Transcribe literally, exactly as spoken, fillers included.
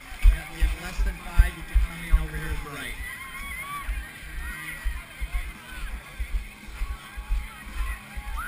You have less than five, you can come in over here to the right.